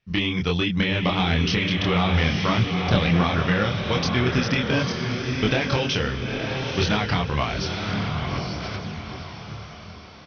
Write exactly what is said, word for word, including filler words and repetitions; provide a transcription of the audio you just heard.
being the lead man behind changing to an odd man front, telling Ron Rivera what to do with his defense. But that culture was not compromised.